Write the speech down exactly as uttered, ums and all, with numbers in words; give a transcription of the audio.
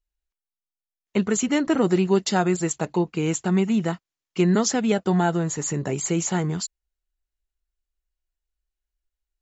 El presidente Rodrigo Chávez destacó que esta medida, que no se había tomado en sesenta y seis años,